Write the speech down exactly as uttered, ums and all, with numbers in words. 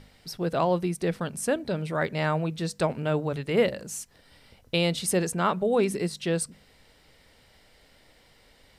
with all of these different symptoms right now, and we just don't know what it is. And she said it's not boys, it's just